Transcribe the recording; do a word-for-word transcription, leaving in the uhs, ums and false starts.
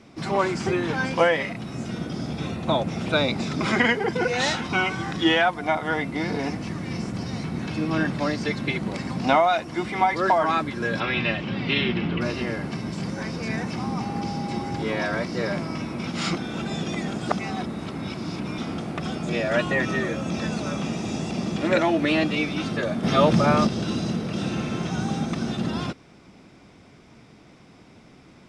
twenty-six. Wait. Oh, thanks. Yeah? Yeah, but not very good. two hundred twenty-six people. No, at Goofy Mike's Where's party. Robbie live? I mean, that dude with the red hair. Right here? Yeah, right there. Yeah, right there too. Remember that old man Dave used to help out?